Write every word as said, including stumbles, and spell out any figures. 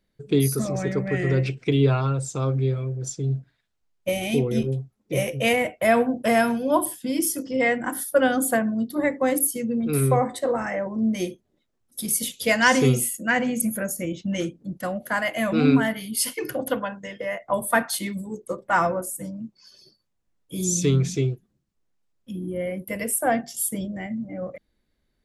Perfeito, assim, você ter a Sonho, oportunidade é. de criar, sabe, algo assim. Tem, Pô, e eu tenho que... é, é, é, um, é um ofício que é na França, é muito reconhecido, muito Hum, forte lá, é o nez, que, se, que é sim. nariz, nariz em francês, nez. Então, o cara é um Hum, nariz, então o trabalho dele é olfativo total, assim, sim, e, sim. e é interessante, sim, né?